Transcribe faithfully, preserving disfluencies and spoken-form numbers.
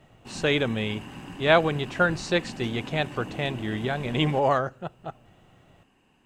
say to me, yeah, when you turn sixty, you can't pretend you're young anymore.